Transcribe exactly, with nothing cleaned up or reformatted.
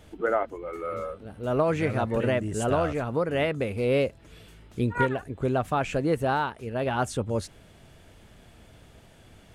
superato dal... La, la, logica vorrebbe, la logica vorrebbe che in quella, in quella fascia di età il ragazzo possa